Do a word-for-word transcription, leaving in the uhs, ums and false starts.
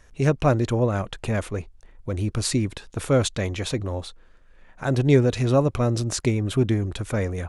He had planned it all out carefully when he perceived the first danger signals, and knew that his other plans and schemes were doomed to failure.